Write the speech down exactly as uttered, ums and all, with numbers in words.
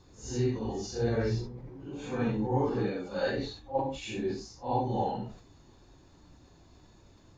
Siebel varies between broadly ovate, obtuse, oblong.